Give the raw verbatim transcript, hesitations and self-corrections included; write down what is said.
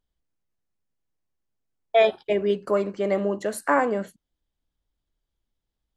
Es que Bitcoin tiene muchos años.